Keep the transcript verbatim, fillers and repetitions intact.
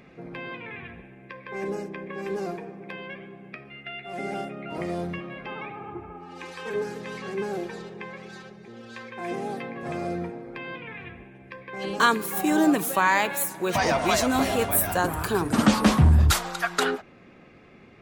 I'm feeling the vibes with original hits dot com.